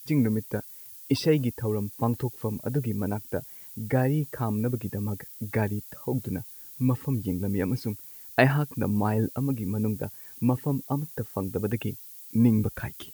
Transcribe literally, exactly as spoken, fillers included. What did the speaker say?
ꯆꯤꯡ ꯅꯨꯃꯤꯠꯇ ꯏꯁꯩꯒꯤ ꯊꯧꯔꯝ ꯄꯥꯡꯊꯣꯛꯐꯝ ꯑꯗꯨꯒꯤ ꯃꯅꯥꯛꯇ ꯒꯥꯔꯤ ꯈꯥꯝꯅꯕꯒꯤꯗꯃꯛ ꯒꯥꯔꯤ ꯊꯧꯗꯨꯅ ꯃꯐꯝ ꯌꯦꯡꯂꯝꯃꯤ ꯑꯃꯁꯨꯡ ꯑꯩꯍꯥꯛꯅ ꯃꯥꯏꯜ ꯑꯃꯒꯤ ꯃꯅꯨꯡꯗ ꯃꯐꯝ ꯑꯃꯠꯇ ꯐꯪꯗꯕꯗꯒꯤ ꯅꯤꯡꯕ ꯀꯥꯏꯈꯤ ꯫